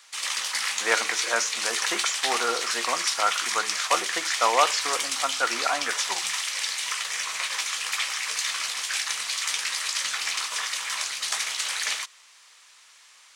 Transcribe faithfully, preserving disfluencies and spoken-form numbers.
Während des Ersten Weltkriegs wurde Segonzac über die volle Kriegsdauer zur Infanterie eingezogen.